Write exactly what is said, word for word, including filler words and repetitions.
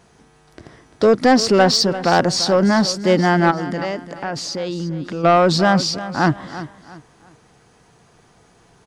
Totes les persones tenen el dret a ser incloses a